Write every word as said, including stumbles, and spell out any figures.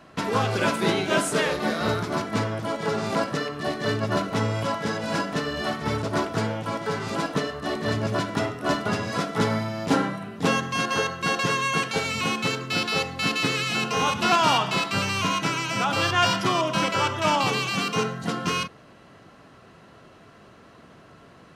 Otra figa seca. Patron! Damy na czucie, patron!